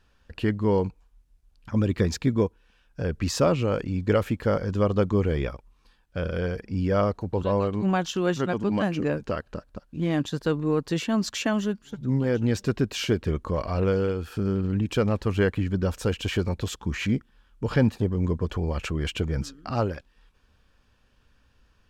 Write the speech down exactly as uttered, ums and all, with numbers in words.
takiego amerykańskiego pisarza i grafika Edwarda Goreya. I ja kupowałem... Tłumaczyłeś na potęgę. Tak, tak, tak. Nie wiem, czy to było tysiąc książek? Nie, niestety trzy tylko, ale liczę na to, że jakiś wydawca jeszcze się na to skusi, bo chętnie bym go potłumaczył jeszcze więcej. Ale